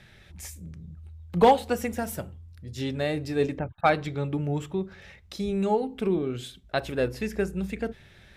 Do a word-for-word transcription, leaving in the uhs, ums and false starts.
Gosto da sensação de, né, de ele estar fadigando o músculo, que em outras atividades físicas não fica